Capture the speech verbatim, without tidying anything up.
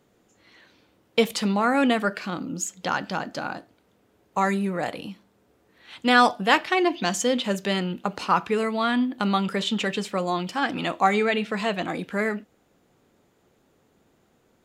If tomorrow never comes, dot, dot, dot, are you ready? Now, that kind of message has been a popular one among Christian churches for a long time. You know, are you ready for heaven? Are you prayer?